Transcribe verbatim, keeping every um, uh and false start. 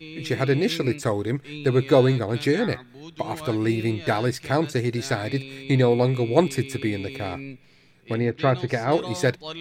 She had initially told him they were going on a journey, but after leaving Dallas County he decided he no longer wanted to be in the car. When he had tried to get out, he said